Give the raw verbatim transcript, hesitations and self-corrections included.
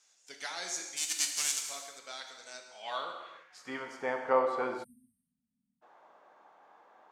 The guys that need to be putting the puck in the back of the net are... Steven Stamkos has